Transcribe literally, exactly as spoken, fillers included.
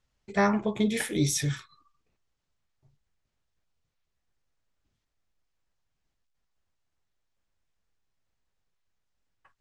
Tá um pouquinho difícil.